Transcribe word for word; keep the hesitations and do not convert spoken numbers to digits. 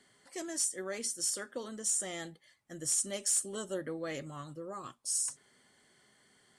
The alchemist erased the circle in the sand, and the snake slithered away among the rocks.